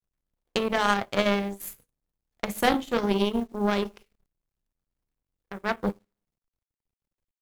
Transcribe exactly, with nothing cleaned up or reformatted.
Ada is essentially like a replica.